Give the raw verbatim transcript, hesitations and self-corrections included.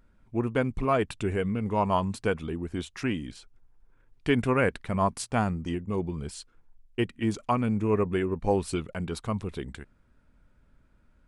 would have been polite to him and gone on steadily with his trees. Tintoret cannot stand the ignobleness. It is unendurably repulsive and discomforting to him.